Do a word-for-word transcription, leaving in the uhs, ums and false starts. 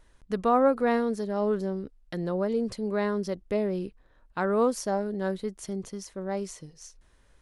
The Borough Grounds at Oldham and the Wellington Grounds at Bury are also noted centres for races.